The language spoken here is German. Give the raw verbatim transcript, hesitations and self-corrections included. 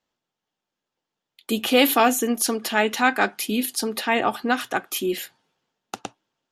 Die Käfer sind zum Teil tagaktiv, zum Teil auch nachtaktiv.